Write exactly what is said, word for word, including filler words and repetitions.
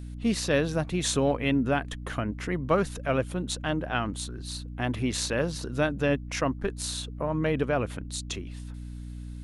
He says that he saw in that country both elephants and ounces, and he says that their trumpets are made of elephants' teeth.